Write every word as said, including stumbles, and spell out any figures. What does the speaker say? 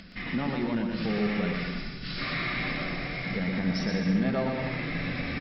Normally you want it full, but again, I kind of set it in the middle.